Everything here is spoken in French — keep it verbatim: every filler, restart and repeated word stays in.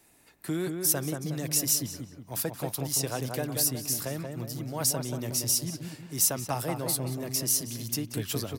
que ça m'est inaccessible. En fait, quand on dit c'est radical ou c'est extrême, on dit moi ça m'est inaccessible et ça me paraît dans son inaccessibilité quelque chose